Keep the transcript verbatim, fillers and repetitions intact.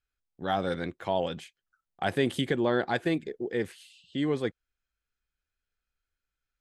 rather than college. I think he could learn. I think if he was like